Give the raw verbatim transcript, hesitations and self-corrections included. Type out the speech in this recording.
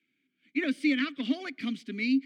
You know, see, an alcoholic comes to me